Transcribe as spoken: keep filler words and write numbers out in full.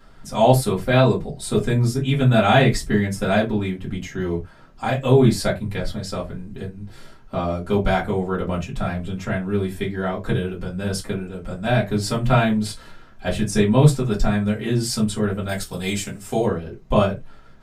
It's also fallible. So things even that I experience that I believe to be true, I always second guess myself and, and uh, go back over it a bunch of times and try and really figure out, could it have been this, could it have been that? Because sometimes, I should say most of the time, there is some sort of an explanation for it. But